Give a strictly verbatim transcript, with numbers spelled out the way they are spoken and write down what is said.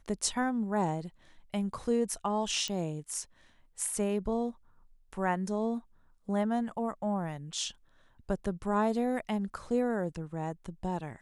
The term red includes all shades: sable, brindle, lemon, or orange, but the brighter and clearer the red, the better.